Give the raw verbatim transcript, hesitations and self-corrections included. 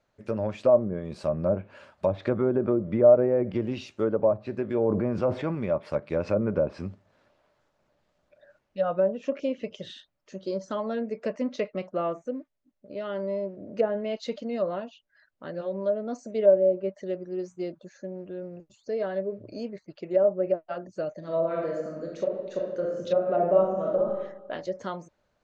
hoşlanmıyor insanlar. Başka böyle bir, bir araya geliş, böyle bahçede bir organizasyon mu yapsak ya? Sen ne dersin? Ya bence çok iyi fikir. Çünkü insanların dikkatini çekmek lazım. Yani gelmeye çekiniyorlar. Hani onları nasıl bir araya getirebiliriz diye düşündüğümüzde yani bu iyi bir fikir. Yaz da geldi zaten havalar da ısındı. Çok çok da sıcaklar basmadan bence tam